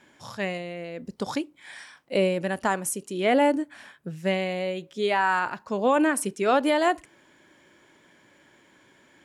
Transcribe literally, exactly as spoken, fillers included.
בתוכי. בינתיים עשיתי ילד, והגיעה הקורונה, עשיתי עוד ילד.